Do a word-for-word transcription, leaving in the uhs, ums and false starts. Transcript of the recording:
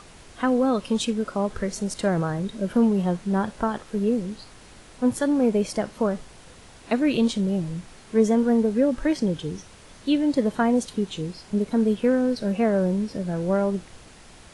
How well can she recall persons to our mind, of whom we have not thought for years, when suddenly they step forth, every inch a man, resembling the real personages, even to the finest features, and become the heroes or heroines of our world